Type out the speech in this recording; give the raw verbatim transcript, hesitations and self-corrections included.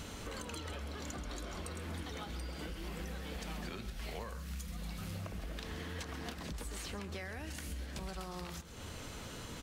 Good pour. This is from Gareth. A little